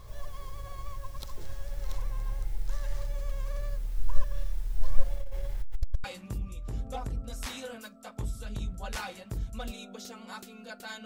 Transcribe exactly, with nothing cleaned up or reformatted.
Bakit nasira, nagtapos sa hiwalayan? Mali ba siyang aking katanungan?